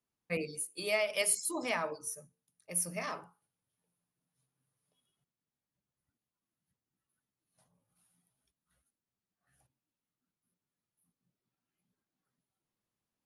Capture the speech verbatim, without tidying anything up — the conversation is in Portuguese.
pra eles. E é, é surreal isso. É surreal.